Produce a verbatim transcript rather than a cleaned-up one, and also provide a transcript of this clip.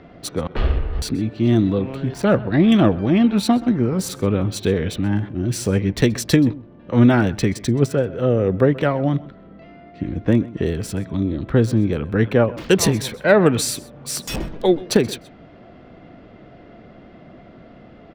Let's go. Sneak in low key. Is that rain or wind or something? Let's go downstairs, man. It's like It Takes Two. Oh, not It Takes Two. What's that uh, breakout one? Can't even think. Yeah, it's like when you're in prison, you got to break out. It takes forever to. Oh, it takes.